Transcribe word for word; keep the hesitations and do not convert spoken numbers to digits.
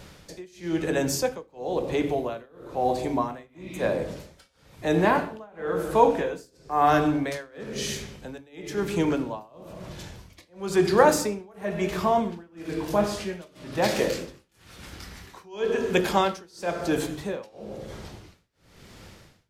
issued an encyclical, a papal letter, called Humanae Vitae. And that letter focused on marriage and the nature of human love, and was addressing what had become really the question of the decade. Could the contraceptive pill